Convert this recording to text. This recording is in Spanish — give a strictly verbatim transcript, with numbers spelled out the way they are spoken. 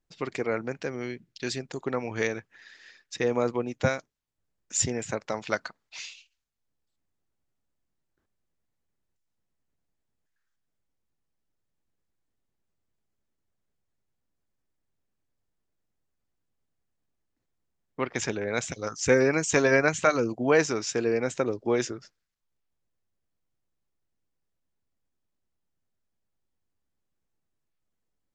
porque realmente a mí- yo siento que una mujer se ve más bonita sin estar tan flaca. Porque se le ven hasta los, se ven, se le ven hasta los huesos, se le ven hasta los huesos.